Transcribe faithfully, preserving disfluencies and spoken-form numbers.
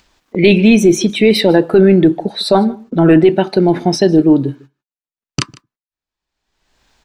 L'église est située sur la commune de Coursan, dans le département français de l'Aude.